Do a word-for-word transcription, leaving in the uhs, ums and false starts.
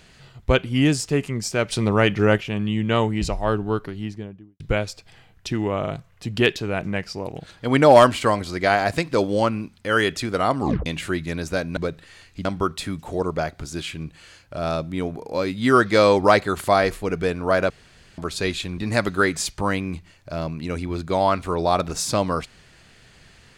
But he is taking steps in the right direction. You know he's a hard worker. He's going to do his best to uh, to get to that next level. And we know Armstrong's the guy. I think the one area, too, that I'm really intrigued in is that but he number two quarterback position. Uh, you know, a year ago, Riker Fife would have been right up in the conversation. Didn't have a great spring. Um, you know, he was gone for a lot of the summer.